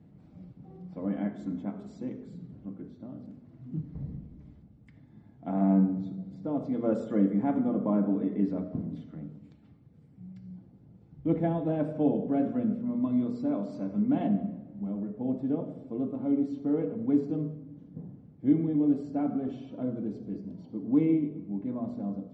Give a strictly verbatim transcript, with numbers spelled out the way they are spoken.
Sorry, Acts in chapter six. Not good start, is it? And starting at verse three, if you haven't got a Bible, it is up on the screen. Look out, therefore, brethren, from among yourselves seven men, well reported of, full of the Holy Spirit and wisdom, whom we will establish over this business. But we will give ourselves up